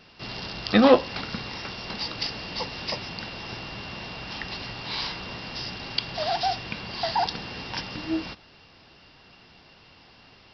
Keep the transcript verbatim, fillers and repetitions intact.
이거